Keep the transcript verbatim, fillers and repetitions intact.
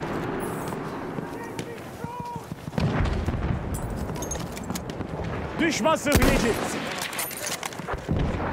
Düşman sıhhiyeci.